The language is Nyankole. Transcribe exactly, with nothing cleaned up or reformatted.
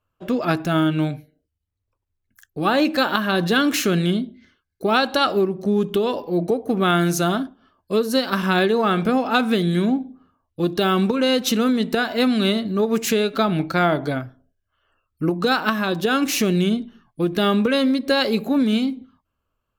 Abantu ataano wahika aha jankishoni kwata oruguuto orw'okubanza oze ahari wampeho Avenue otambure kilomita emwe n'obucweka mukaaga. Ruga aha jankishoni otambure mita ikumi